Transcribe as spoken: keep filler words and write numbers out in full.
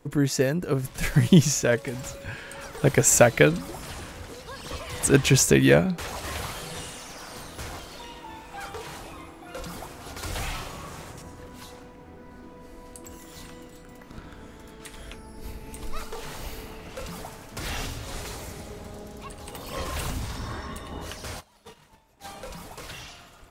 percent of three seconds. Like a second. It's interesting, yeah.